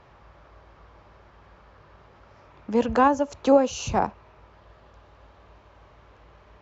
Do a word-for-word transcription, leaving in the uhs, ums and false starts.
вергазов теща